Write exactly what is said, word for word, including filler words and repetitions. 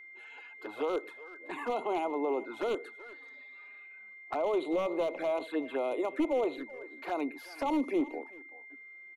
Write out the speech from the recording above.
Dessert. We're going to have a little dessert. I always love that passage. Uh, you know, people always kind of, some people